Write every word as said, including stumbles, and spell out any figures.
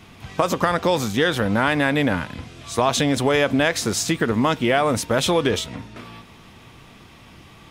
Puzzle Chronicles is yours for nine ninety-nine. Sloshing its way up next is Secret of Monkey Island Special Edition.